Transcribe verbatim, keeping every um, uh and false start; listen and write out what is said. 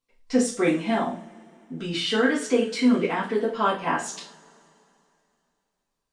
to Spring Hill. Be sure to stay tuned after the podcast.